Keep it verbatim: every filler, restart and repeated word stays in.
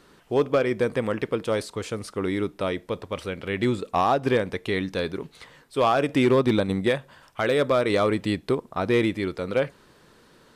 ಹೋದ ಬಾರಿ ಇದ್ದಂತೆ ಮಲ್ಟಿಪಲ್ ಚಾಯ್ಸ್ ಕ್ವಶನ್ಸ್ಗಳು ಇರುತ್ತಾ, ಇಪ್ಪತ್ತು ಪರ್ಸೆಂಟ್ ರೆಡ್ಯೂಸ್ ಆದರೆ ಅಂತ ಕೇಳ್ತಾ ಇದ್ರು. ಸೊ ಆ ರೀತಿ ಇರೋದಿಲ್ಲ, ನಿಮಗೆ ಹಳೆಯ ಬಾರಿ ಯಾವ ರೀತಿ ಇತ್ತು ಅದೇ ರೀತಿ ಇರುತ್ತೆ. ಅಂದರೆ